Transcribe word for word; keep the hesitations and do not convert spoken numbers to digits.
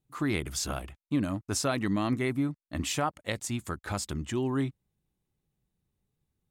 creative side. You know, the side your mom gave you. And shop Etsy for custom jewelry,